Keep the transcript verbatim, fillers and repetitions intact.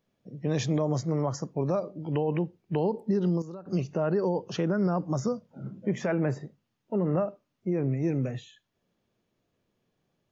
Güneşin doğmasından maksat burada doğduk, doğup bir mızrak miktarı o şeyden ne yapması? Yükselmesi. Bunun da yirmi yirmi beş